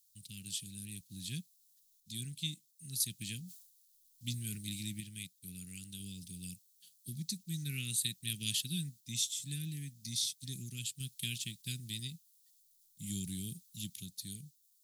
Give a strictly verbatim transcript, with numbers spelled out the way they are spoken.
Bu tarzda şeyler yapılacak. Diyorum ki nasıl yapacağım? Bilmiyorum, ilgili birime git diyorlar, randevu al diyorlar. O bir tık beni de rahatsız etmeye başladı. Yani dişçilerle ve diş ile uğraşmak gerçekten beni yoruyor, yıpratıyor.